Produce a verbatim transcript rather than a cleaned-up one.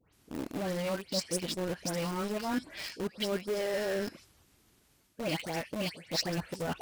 nagyon jól ismert és borzasztóan jól hangja van, úgyhogy énekesekkel foglalkozni.